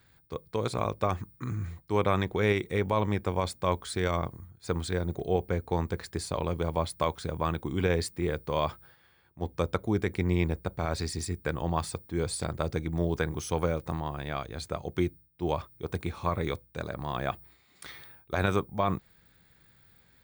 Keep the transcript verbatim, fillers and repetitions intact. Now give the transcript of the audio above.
To- toisaalta tuodaan niin kuin ei, ei valmiita vastauksia, semmoisia niin kuin O P-kontekstissa olevia vastauksia, vaan niin kuin yleistietoa, mutta että kuitenkin niin, että pääsisi sitten omassa työssään tai jotenkin muuten niin kuin soveltamaan ja, ja sitä opittua jotenkin harjoittelemaan. Ja lähinnä vaan